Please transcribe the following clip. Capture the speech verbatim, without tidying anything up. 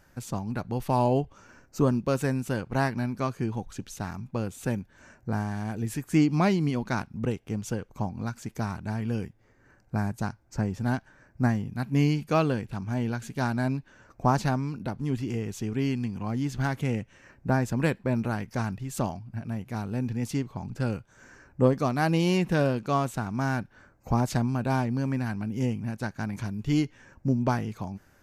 สอง Double Fault ส่วนเปอร์เซ็นต์เสิร์ฟแรกนั้นก็คือ หกสิบสามเปอร์เซ็นต์ และลิซิกซี่ไม่มีโอกาสเบรกเกมเสิร์ฟของลักษิกาได้เลยและจากชัยชนะในนัดนี้ก็เลยทำให้ลักษิกานั้นคว้าแชมป์ ดับเบิลยู ที เอ Series หนึ่งร้อยยี่สิบห้าเค ได้สำเร็จเป็นรายการที่สองในการเล่นเทนนิสอาชีพของเธอโดยก่อนหน้านี้เธอก็สามารถคว้าแชมป์มาได้เมื่อไม่นานมานี้เองนะจากการแข่งขันที่มุมไบของ